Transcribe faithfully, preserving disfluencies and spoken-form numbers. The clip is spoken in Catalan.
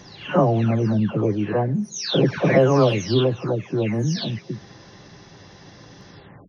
o un alimentador vibrant que descarrega l'argila selectivament en